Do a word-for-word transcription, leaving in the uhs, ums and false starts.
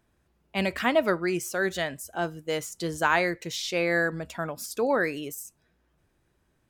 and a kind of a resurgence of this desire to share maternal stories